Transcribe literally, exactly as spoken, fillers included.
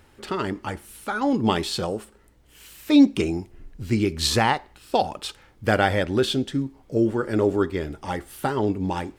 time, I found myself thinking the exact thoughts that I had listened to over and over again. I found my